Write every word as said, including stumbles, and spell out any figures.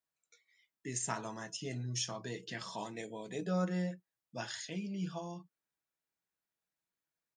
به سلامتی نوشابه که خانواده داره و خیلیها